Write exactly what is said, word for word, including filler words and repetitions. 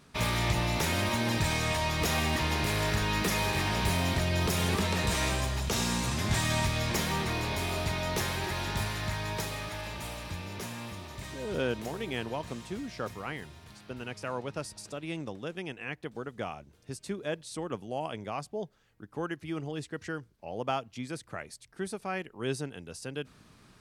Good morning and welcome to Sharper Iron. Spend the next hour with us studying the living and active Word of God, His two-edged sword of law and gospel, recorded for you in Holy Scripture, all about Jesus Christ, crucified, risen, and ascended.